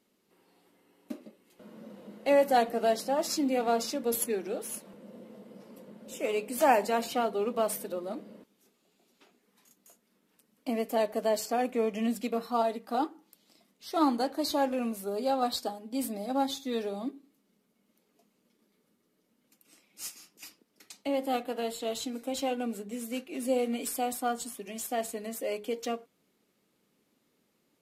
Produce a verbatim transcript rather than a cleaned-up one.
Evet arkadaşlar, şimdi yavaşça basıyoruz. Şöyle güzelce aşağı doğru bastıralım. Evet arkadaşlar, gördüğünüz gibi harika. Şu anda kaşarlarımızı yavaştan dizmeye başlıyorum. Evet arkadaşlar, şimdi kaşarlarımızı dizdik. Üzerine ister salça sürün, isterseniz ketçap